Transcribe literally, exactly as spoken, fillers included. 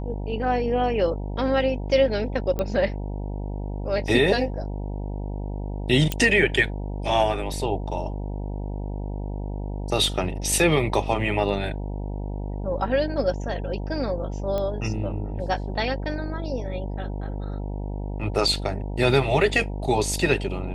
意外、意外よ。あんまり言ってるの見たことない。ごめん、聞いたんか。えいや言ってるよ、結構。ああ、でもそうか。確かに。セブンかファミマだね。そう、あるのがそうやろ。行くのがそう、うちょっと、ん。が、大学の周りにないからかな。うん確かに。いや、でも俺結構好きだけどね。